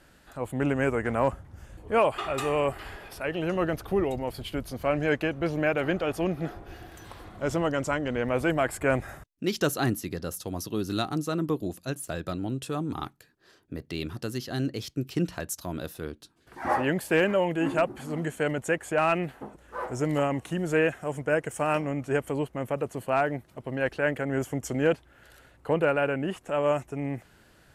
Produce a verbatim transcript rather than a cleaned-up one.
auf einen Millimeter genau. Ja, also ist eigentlich immer ganz cool oben auf den Stützen. Vor allem hier geht ein bisschen mehr der Wind als unten. Das ist immer ganz angenehm, also ich mag es gern. Nicht das Einzige, das Thomas Röseler an seinem Beruf als Seilbahnmonteur mag. Mit dem hat er sich einen echten Kindheitstraum erfüllt. Die jüngste Erinnerung, die ich habe, ist ungefähr mit sechs Jahren. Da sind wir am Chiemsee auf den Berg gefahren und ich habe versucht, meinen Vater zu fragen, ob er mir erklären kann, wie das funktioniert. Konnte er leider nicht, aber dann